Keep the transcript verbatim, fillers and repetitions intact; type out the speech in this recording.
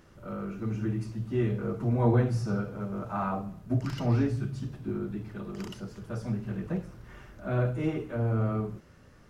Euh, comme je vais l'expliquer, euh, pour moi, Wells euh, a beaucoup changé ce type de, d'écrire, de, cette façon d'écrire des textes. Euh, et euh,